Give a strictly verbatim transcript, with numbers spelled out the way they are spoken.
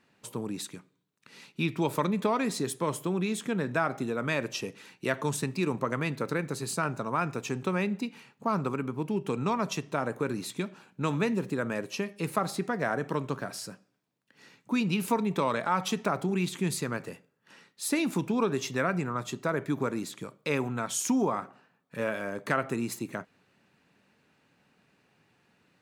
un rischio. Il tuo fornitore si è esposto a un rischio nel darti della merce e a consentire un pagamento a trenta, sessanta, novanta, centoventi quando avrebbe potuto non accettare quel rischio, non venderti la merce e farsi pagare pronto cassa. Quindi il fornitore ha accettato un rischio insieme a te. Se in futuro deciderà di non accettare più quel rischio, è una sua eh, caratteristica.